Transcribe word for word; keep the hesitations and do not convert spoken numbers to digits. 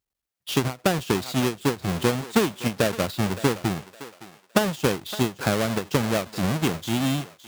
是他淡水系列作品中最具代表性的作品。淡水是台湾的重要景点之一，